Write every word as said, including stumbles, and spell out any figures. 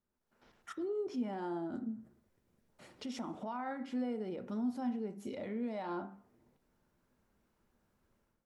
春天，这赏花儿之类的也不能算是个节日呀。